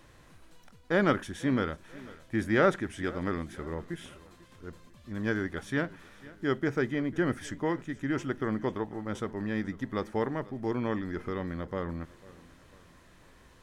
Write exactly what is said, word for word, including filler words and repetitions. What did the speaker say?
έναρξη σήμερα της διάσκεψης για το μέλλον της Ευρώπης. Είναι μια διαδικασία η οποία θα γίνει και με φυσικό και κυρίως ηλεκτρονικό τρόπο μέσα από μια ειδική πλατφόρμα που μπορούν όλοι οι ενδιαφερόμενοι να πάρουν